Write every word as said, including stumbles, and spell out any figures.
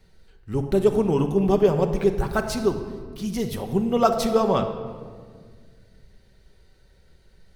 লোকটা যখন ওরকম ভাবে আমার দিকে তাকাচ্ছিল, কি যে জঘন্য লাগছিল আমার।